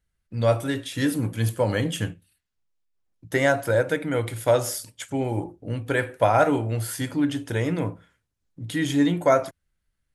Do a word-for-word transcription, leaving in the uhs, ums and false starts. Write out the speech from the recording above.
No atletismo, principalmente, tem atleta que, meu, que faz, tipo, um preparo, um ciclo de treino que gira em quatro.